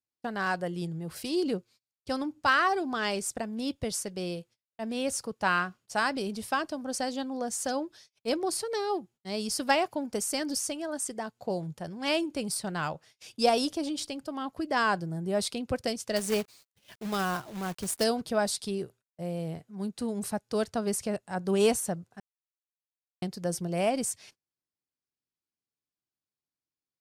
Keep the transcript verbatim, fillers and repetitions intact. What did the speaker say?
apaixonada ali no meu filho, que eu não paro mais para me perceber, para me escutar, sabe? E de fato é um processo de anulação emocional, né? Isso vai acontecendo sem ela se dar conta, não é intencional. E aí que a gente tem que tomar cuidado, Nanda. Eu acho que é importante trazer uma, uma questão que eu acho que é muito um fator, talvez, que adoeça dentro das mulheres,